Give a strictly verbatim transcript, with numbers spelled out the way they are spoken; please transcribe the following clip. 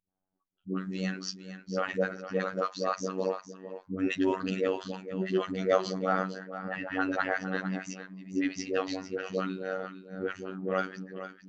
والفيمز يعني ثلاثة أفصال صور والنتوركينج أوصل النتوركينج أوصل بقى إحنا عندنا حاجة اسمها بي بي سي بي بي سي ده أوصل فيرتشوال فيرتشوال برايفت